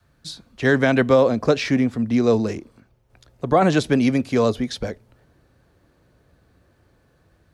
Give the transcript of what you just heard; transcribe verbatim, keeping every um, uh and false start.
Jared Vanderbilt, and clutch shooting from D'Lo late. LeBron has just been even keel as we expect.